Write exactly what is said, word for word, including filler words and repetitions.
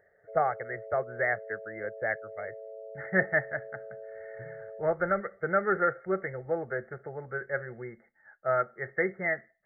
talk, and they spell disaster for you at Sacrifice. Well, the number the numbers are slipping a little bit, just a little bit every week. Uh, if they can't